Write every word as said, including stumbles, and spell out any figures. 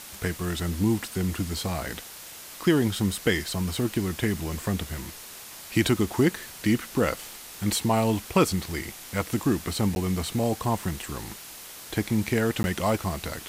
papers and moved them to the side, clearing some space on the circular table in front of him. He took a quick, deep breath and smiled pleasantly at the group assembled in the small conference room, taking care to make eye contact